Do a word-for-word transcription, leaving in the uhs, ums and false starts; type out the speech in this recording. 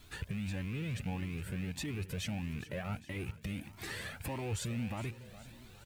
Det viser en meningsmåling ifølge tv-stationen R A D. For et år siden var det